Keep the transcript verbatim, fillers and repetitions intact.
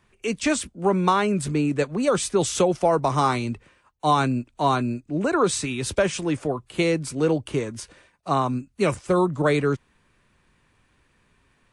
it just reminds me that we are still so far behind on on literacy, especially for kids, little kids, um, you know, third graders.